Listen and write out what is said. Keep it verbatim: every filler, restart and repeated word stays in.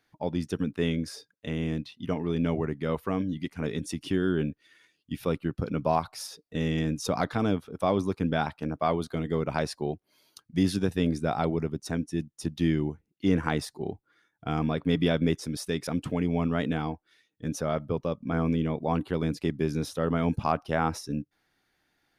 all these different things, and you don't really know where to go from. You get kind of insecure and you feel like you're put in a box. And so I kind of, if I was looking back and if I was going to go to high school, these are the things that I would have attempted to do in high school. Um, like maybe I've made some mistakes. I'm twenty-one right now. And so I've built up my own, you know, lawn care landscape business, started my own podcast, and